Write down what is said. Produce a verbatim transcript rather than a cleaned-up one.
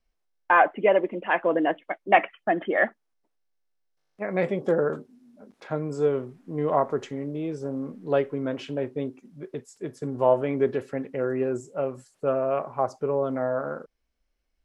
uh, together we can tackle the next, next frontier. Yeah, and I think there are tons of new opportunities, and like we mentioned, I think it's it's involving the different areas of the hospital and our